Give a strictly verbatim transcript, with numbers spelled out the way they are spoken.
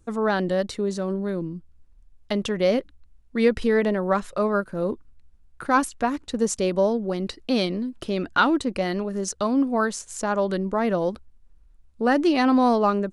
the veranda to his own room, entered it, reappeared in a rough overcoat, crossed back to the stable, went in, came out again with his own horse saddled and bridled, led the animal along the